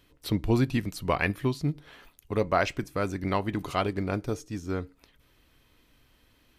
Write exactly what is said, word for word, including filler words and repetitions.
zum Positiven zu beeinflussen oder beispielsweise, genau wie du gerade genannt hast, diese